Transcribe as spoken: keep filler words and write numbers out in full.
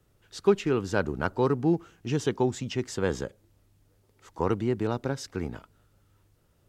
Skočil vzadu na korbu, že se kousíček sveze. V korbě byla prasklina.